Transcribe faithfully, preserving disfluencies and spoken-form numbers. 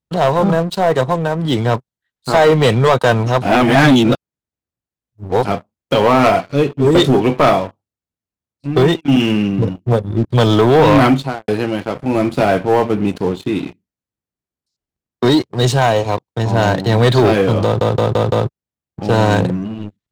ถามห้องน้ำชายกับห้องน้ำหญิงครับใครเหม็นกว่ากันครับอ่าไม่ห้างหญิงครับแต่ว่าเอ้ยรู้ถูกหรือเปล่าเฮ้ยอืมเหมือนเหมือนรู้ห้องน้ำชายใช่ไหมครับห้องน้ำชายเพราะว่ามันมีโถฉี่เฮ้ยไม่ใช่ครับไม่ใช่ยังไม่ถูกต้นต้นต้นต้นต้นใช่